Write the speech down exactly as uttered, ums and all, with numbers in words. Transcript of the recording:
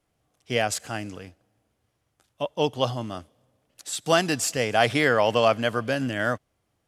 He asked kindly. Oklahoma. Splendid state, I hear, although I've never been there.